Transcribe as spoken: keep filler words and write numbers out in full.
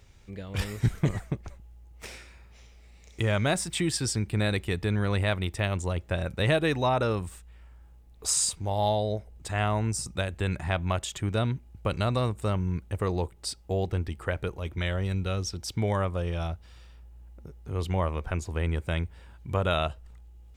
going. Yeah, Massachusetts and Connecticut didn't really have any towns like that. They had a lot of small towns that didn't have much to them, but none of them ever looked old and decrepit like Marion does. It's more of a, uh, it was more of a Pennsylvania thing. But uh,